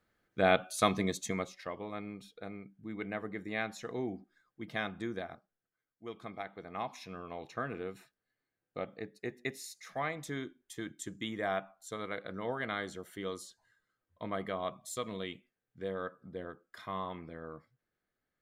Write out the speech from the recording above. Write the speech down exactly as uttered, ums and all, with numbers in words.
that something is too much trouble, and and we would never give the answer, oh, we can't do that. We'll come back with an option or an alternative. But it, it it's trying to to to be that, so that an organizer feels, oh my God, suddenly they're they're calm, they're